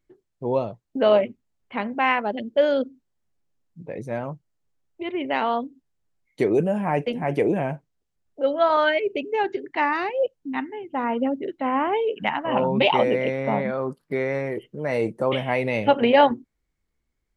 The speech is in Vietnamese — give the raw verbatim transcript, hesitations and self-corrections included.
Thua. Rồi, tháng ba và tháng tư. Tại sao? Biết vì sao không? Chữ nó hai Tính hai chữ hả? đúng rồi, tính theo chữ cái, ngắn hay dài theo chữ cái. Đã bảo là Ok, mẹo rồi lại còn ok. Cái này câu này hay nè. hợp lý không?